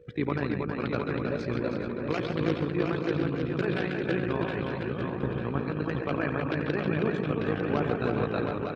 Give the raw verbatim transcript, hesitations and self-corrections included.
Hosti, bona nit, bona tarda, gràcies. Clar, que m'he sortit abans de tres anys, no, no m'encanta menys per res, m'encanta tres minuts per dos quarts de la tarda.